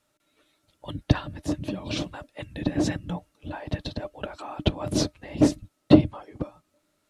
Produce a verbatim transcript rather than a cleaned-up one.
Und damit sind wir auch schon am Ende der Sendung, leitete der Moderator zum nächsten Thema über.